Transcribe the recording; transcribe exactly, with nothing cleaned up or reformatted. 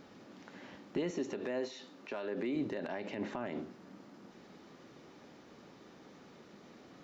This is the best jalebi that I can find.